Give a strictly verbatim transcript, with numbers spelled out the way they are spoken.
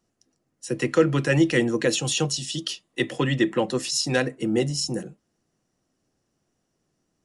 Cette école botanique a une vocation scientifique et produit des plantes officinales et médicinales.